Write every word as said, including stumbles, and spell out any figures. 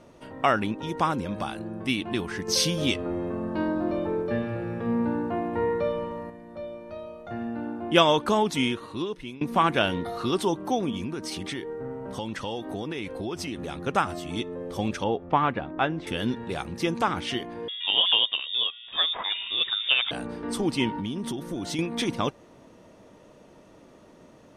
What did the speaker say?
二零一八年版第六十七页。要高举和平发展、合作共赢的旗帜，统筹国内国际两个大局，统筹发展安全两件大事，促进民族复兴这条